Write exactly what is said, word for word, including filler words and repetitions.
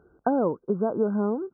Oh, is that your home?